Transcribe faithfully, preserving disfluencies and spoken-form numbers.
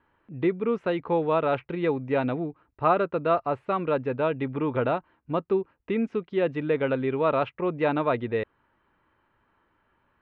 ಡಿಬ್ರು-ಸೈಖೋವಾ ರಾಷ್ಟ್ರೀಯ ಉದ್ಯಾನವು ಭಾರತದ ಅಸ್ಸಾಂ ರಾಜ್ಯದ ಡಿಬ್ರುಗಢ ಮತ್ತು ತಿನ್ಸುಕಿಯಾ ಜಿಲ್ಲೆಗಳಲ್ಲಿರುವ ರಾಷ್ಟ್ರೋದ್ಯಾನವಾಗಿದೆ.